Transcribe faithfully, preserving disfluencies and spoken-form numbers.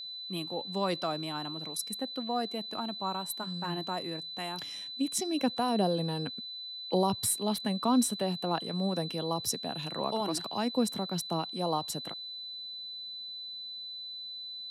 niin kuin voi toimia aina, mutta ruskistettu voi tietty aina parasta, mm. vähän jotain yrttejä. Vitsi mikä täydellinen laps, lasten kanssa tehtävä ja muutenkin lapsiperheruoka, on. Koska aikuiset rakastaa ja lapset rakastaa.